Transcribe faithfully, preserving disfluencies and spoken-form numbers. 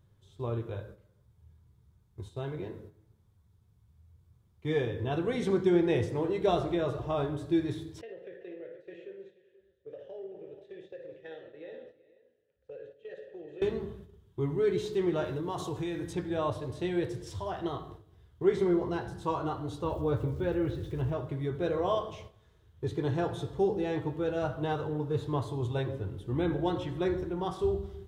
slowly back. And same again. Good. Now the reason we're doing this, and I want you guys and girls at home to do this ten or fifteen repetitions with a hold of a two second count at the end. So as Jess pulls in, we're really stimulating the muscle here, the tibialis anterior, to tighten up. The reason we want that to tighten up and start working better is it's going to help give you a better arch. It's going to help support the ankle better now that all of this muscle is lengthened. Remember, once you've lengthened the muscle,